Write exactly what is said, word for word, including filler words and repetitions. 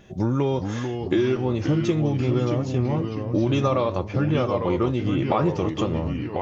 물론 일본이 선진국이긴 하지만 우리나라가 다 편리하다 뭐 이런 얘기 많이 들었잖아.